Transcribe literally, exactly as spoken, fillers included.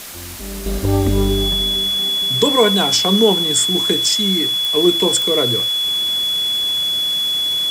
Доброго дня, шановні слухачі Литовського радіо.